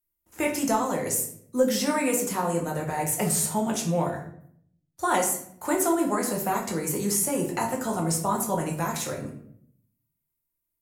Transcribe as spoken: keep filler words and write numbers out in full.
fifty dollars, luxurious Italian leather bags, and so much more. Plus, Quince only works with factories that use safe, ethical, and responsible manufacturing.